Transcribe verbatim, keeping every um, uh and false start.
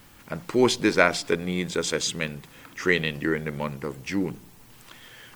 and post-disaster needs assessment training during the month of June.